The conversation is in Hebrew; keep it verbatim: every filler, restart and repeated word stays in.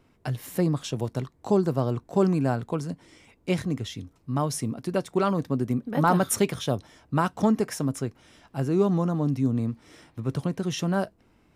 אלפי מחשבות על כל דבר, על כל מילה, על כל זה. איך ניגשים? מה עושים? את יודעת שכולנו מתמודדים. בטח. מה מצחיק עכשיו? מה הקונטקסט המצחיק? אז היו המון המון דיונים, ובתוכנית הראשונה